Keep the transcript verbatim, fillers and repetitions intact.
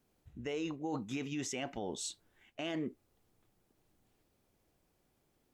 They will give you samples. And